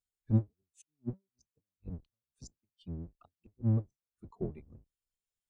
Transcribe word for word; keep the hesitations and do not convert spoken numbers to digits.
and speaking accordingly.